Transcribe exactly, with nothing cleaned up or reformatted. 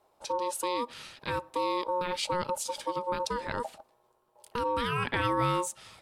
to D C at the National Institute of Mental Health. And there I was